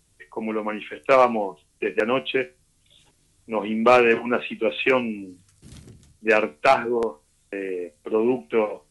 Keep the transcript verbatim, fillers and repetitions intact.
como lo manifestábamos desde anoche, nos invade una situación de hartazgo, de producto